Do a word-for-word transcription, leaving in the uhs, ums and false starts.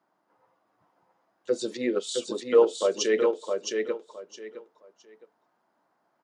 Vesuvius was built by Jacob, by Jacob, by Jacob, by Jacob.